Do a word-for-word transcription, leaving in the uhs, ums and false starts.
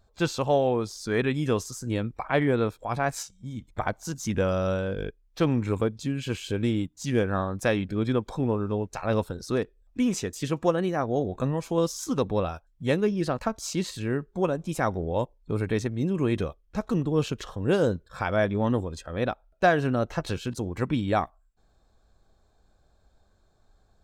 这时候随着一九四四年八月的华沙起义，把自己的政治和军事实力基本上在与德军的碰撞之中砸了个粉碎。并且其实波兰地下国，我刚刚说四个波兰，严格意义上它其实波兰地下国就是这些民族主义者，它更多的是承认海外流亡政府的权威的，但是呢它只是组织不一样。